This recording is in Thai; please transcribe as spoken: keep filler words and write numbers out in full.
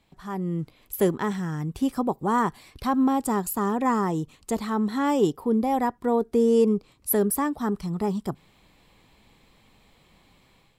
พันธุ์เสริมอาหารที่เขาบอกว่าทำมาจากสาหร่ายจะทำให้คุณได้รับโปรตีนเสริมสร้างความแข็งแรงให้กับ